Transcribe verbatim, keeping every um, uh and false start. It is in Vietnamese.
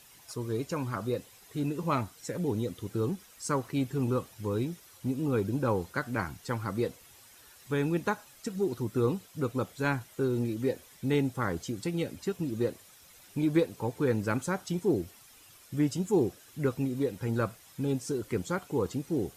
số ghế trong Hạ viện thì nữ hoàng sẽ bổ nhiệm thủ tướng sau khi thương lượng với những người đứng đầu các đảng trong Hạ viện. Về nguyên tắc, chức vụ thủ tướng được lập ra từ nghị viện nên phải chịu trách nhiệm trước nghị viện. Nghị viện có quyền giám sát chính phủ. Vì chính phủ được nghị viện thành lập nên sự kiểm soát của chính phủ